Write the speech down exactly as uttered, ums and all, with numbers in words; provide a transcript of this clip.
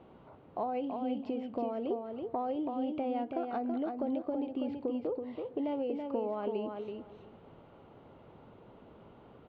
Oil heat చేసుకోవాలి. Oil heat అయ్యాక అందులో కొన్ని కొన్ని తీసుకుంటూ ఇలా వేసుకోవాలి.